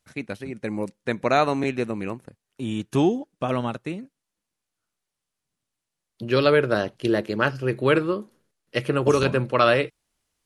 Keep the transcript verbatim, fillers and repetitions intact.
Agita, sí, temporada dos mil diez dos mil once. ¿Y tú, Pablo Martín? Yo la verdad que la que más recuerdo es que no recuerdo qué temporada es